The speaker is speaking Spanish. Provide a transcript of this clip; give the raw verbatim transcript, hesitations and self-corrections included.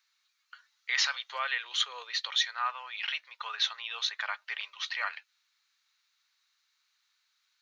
Es habitual el uso distorsionado y rítmico de sonidos de carácter industrial.